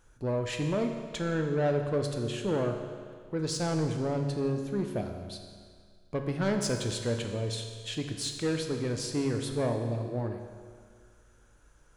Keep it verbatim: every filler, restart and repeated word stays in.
blow, she might turn rather close to the shore, where the soundings run to three fathoms. But behind such a stretch of ice, she could scarcely get a sea or swell without warning.